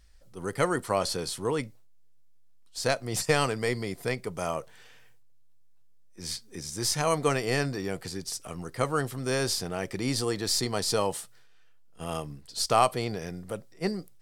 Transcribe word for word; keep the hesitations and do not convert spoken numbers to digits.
The recovery process really sat me down and made me think about, is is this how I'm going to end? You know, because it's I'm recovering from this, and I could easily just see myself um, stopping. And but in